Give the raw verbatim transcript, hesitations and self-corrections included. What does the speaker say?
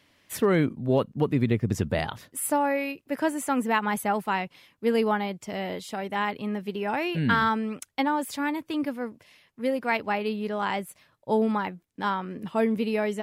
through what, what the video clip is about. So because the song's about myself, I really wanted to show that in the video. Mm. Um, and I was trying to think of a really great way to utilise all my um, home videos